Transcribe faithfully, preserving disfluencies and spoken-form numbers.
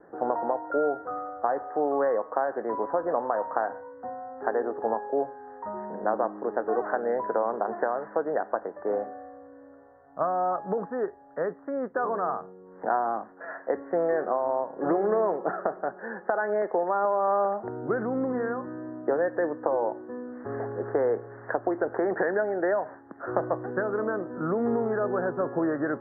정말 고맙고 와이프의 역할 그리고 서진 엄마 역할 잘해줘서 고맙고 나도 앞으로 잘 노력하는 그런 남편 서진이 아빠 될게. 아, 뭐 혹시 애칭이 있다거나? 아, 애칭은 어 룽룽. 사랑해 고마워. 왜 룽룽이에요? 연애 때부터 이렇게 갖고 있던 개인 별명인데요. 제가 그러면 룽룽이라고 해서 그 얘기를